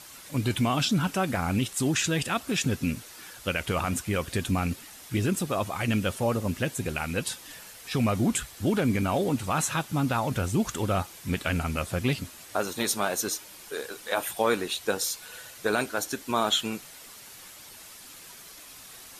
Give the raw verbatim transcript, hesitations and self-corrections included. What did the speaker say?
Und Dithmarschen hat da gar nicht so schlecht abgeschnitten. Redakteur Hans-Georg Dittmann, wir sind sogar auf einem der vorderen Plätze gelandet. Schon mal gut. Wo denn genau und was hat man da untersucht oder miteinander verglichen? Also zunächst mal, es ist äh, erfreulich, dass der Landkreis Dithmarschen